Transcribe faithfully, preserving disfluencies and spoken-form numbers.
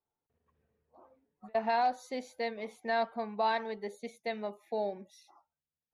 The house system is now combined with the system of forms.